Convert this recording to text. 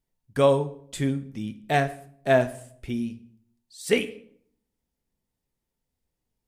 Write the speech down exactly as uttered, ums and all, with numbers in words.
Go to the F F P C.